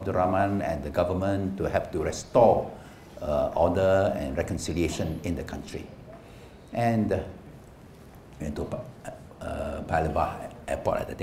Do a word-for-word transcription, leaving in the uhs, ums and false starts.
Abdul Rahman and the government to have to restore uh, order and reconciliation in the country. And uh, went to uh, Paya Lebar Airport at the